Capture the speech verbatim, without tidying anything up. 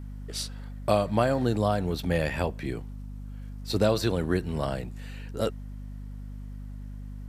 Yes. Uh, my only line was, "May I help you?" So that was the only written line. Uh,